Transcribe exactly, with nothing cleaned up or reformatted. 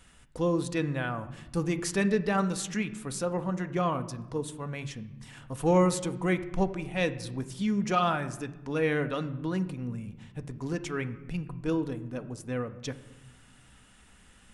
Closed in now, till they extended down the street for several hundred yards in close formation, a forest of great pulpy heads with huge eyes that glared unblinkingly at the glittering pink building that was their objective.